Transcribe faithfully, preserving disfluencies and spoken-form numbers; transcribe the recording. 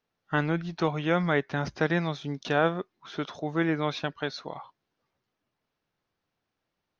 Un auditorium a été installé dans une cave où se trouvaient les anciens pressoirs.